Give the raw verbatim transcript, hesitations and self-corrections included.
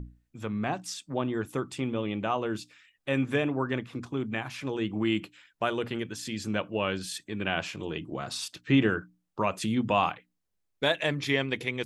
the Mets, one year, thirteen million dollars. And then we're going to conclude National League Week by looking at the season that was in the National League West. Peter, brought to you by BetMGM, the king of